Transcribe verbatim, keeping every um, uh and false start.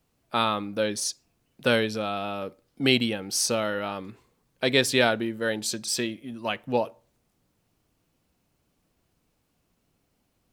um, those those uh, mediums. So um, I guess, yeah, I'd be very interested to see like what